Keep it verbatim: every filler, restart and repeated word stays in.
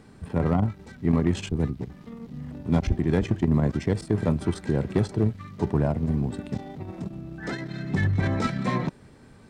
Ферра и Морис Шевалье. В нашей передаче принимают участие французские оркестры популярной музыки.